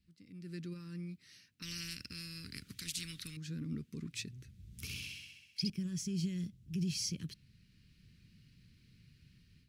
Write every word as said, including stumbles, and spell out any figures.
Individuální, ale uh, každému to můžu jenom doporučit. Říkala jsi, že když si